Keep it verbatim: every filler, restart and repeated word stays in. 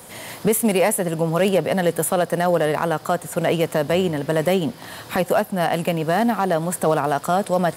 باسم رئاسة الجمهورية بأن الاتصال تناول العلاقات الثنائية بين البلدين، حيث أثنى الجانبان على مستوى العلاقات وما